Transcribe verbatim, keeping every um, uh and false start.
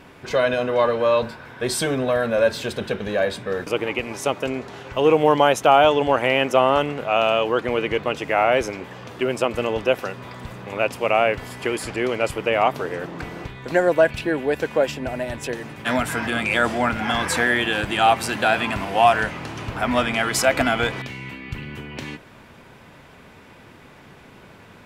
Trying to underwater weld, they soon learn that that's just the tip of the iceberg. I was looking to get into something a little more my style, a little more hands-on, uh, working with a good bunch of guys and doing something a little different. Well, that's what I chose to do, and that's what they offer here. I've never left here with a question unanswered. I went from doing airborne in the military to the opposite, diving in the water. I'm loving every second of it.